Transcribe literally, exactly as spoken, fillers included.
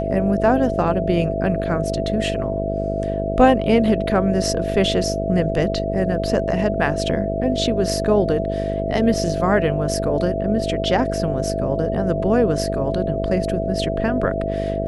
and without a thought of being unconstitutional. But in had come this officious limpet and upset the headmaster, and she was scolded, and Missus Varden was scolded, and Mister Jackson was scolded, and the boy was scolded and placed with Mister Pembroke.